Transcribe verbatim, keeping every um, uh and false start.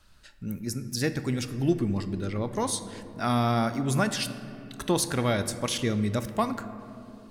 взять такой немножко глупый, может быть, даже вопрос, и узнать, кто скрывается под шлемами Daft Punk,